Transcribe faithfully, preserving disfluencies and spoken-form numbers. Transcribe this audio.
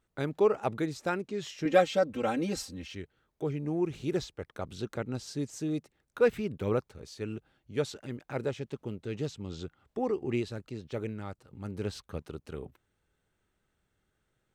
أمۍ کوٚر افغانستان کِس شجاع شاہ درانی یَس نِش کوہ نور ہیرس پٮ۪ٹھ قبضہٕ کرنس سۭتۍ سۭتۍ کٲفی دولت حٲصِل، یۄس أمۍ ارداہ شیتھ کنُتأجی ہَس منٛز پوٗرٕ اڈیشہ کِس جگن ناتھ مندرس خٲطرٕ ترٲو۔